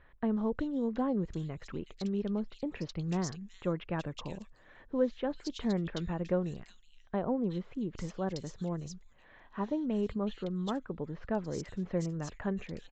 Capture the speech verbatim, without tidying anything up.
I am hoping you will dine with me next week and meet a most interesting man, George Gathercole, who has just returned from Patagonia. I only received his letter this morning, having made most remarkable discoveries concerning that country.